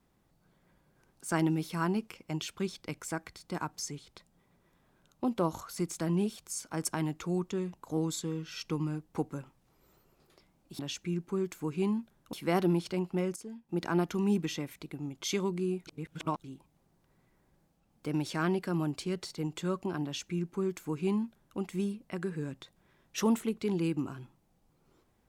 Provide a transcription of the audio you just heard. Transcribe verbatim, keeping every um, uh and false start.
Seine Mechanik entspricht exakt der Absicht. Und doch sitzt da nichts als eine tote, große, stumme Puppe. Ich das Spielpult wohin? Ich werde mich, denkt Mälzel, mit Anatomie beschäftigen, mit Chirurgie. Der Mechaniker montiert den Türken an das Spielpult wohin und wie er gehört. Schon fliegt ihn Leben an.